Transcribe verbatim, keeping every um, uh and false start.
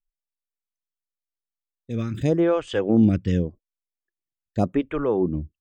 Evangelio según Mateo, capítulo uno.